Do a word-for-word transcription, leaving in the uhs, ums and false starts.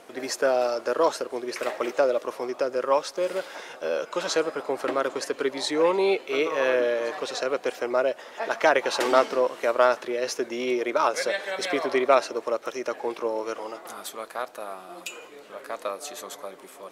Dal punto di vista del roster, dal punto di vista della qualità, della profondità del roster, eh, cosa serve per confermare queste previsioni e eh, cosa serve per fermare la carica, se non altro che avrà a Trieste, di rivalsa, di spirito di rivalsa dopo la partita contro Verona? Ah, sulla carta, sulla carta ci sono squadre più forti.